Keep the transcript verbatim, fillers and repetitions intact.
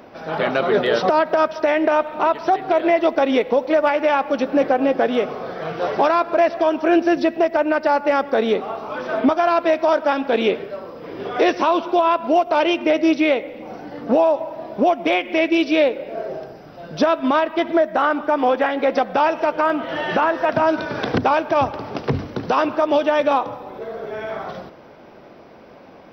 startup, stand up, आप सब करने जो करिए, खोखले वायदे आपको जितने करने करिए, और आप प्रेस कॉन्फ्रेंसेस जितने करना चाहते हैं आप करिए, मगर आप एक और काम करिए, इस हाउस को आप वो तारीख दे दीजिए, वो वो डेट दे दीजिए जब मार्केट में दाम कम हो जाएंगे, जब दाल का काम दाल का दाम दाल का दाम कम हो जाएगा,